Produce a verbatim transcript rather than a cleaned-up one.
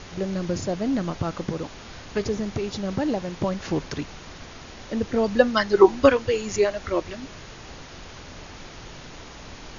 Problem number seven நம்ம பார்க்க போறோம், which is in page number eleven point four three. இந்த problem வந்து ரொம்ப ரொம்ப ஈஸியான problem.